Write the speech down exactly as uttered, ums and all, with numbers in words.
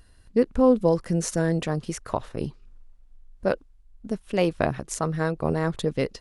Luitpold Wolkenstein drank his coffee, but the flavour had somehow gone out of it.